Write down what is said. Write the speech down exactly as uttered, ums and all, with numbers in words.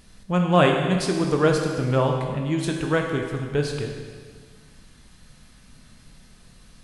When light, mix it with the rest of the milk and use it directly for the biscuit.